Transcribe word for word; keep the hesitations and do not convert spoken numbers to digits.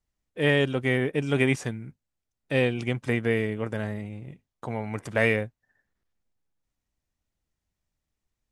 Es lo que, es lo que dicen el gameplay de GoldenEye como multiplayer.